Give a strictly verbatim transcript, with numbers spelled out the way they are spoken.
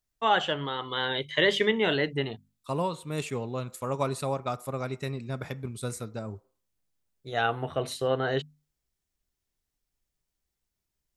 عشان ما ما يتحرقش مني ولا ايه الدنيا؟ خلاص ماشي والله، نتفرجوا عليه سوا، ارجع اتفرج عليه تاني لان انا بحب المسلسل ده قوي. يا عم خلصانه.